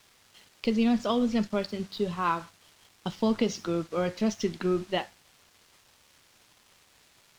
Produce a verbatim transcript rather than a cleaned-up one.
Because, you know, it's always important to have a focus group or a trusted group that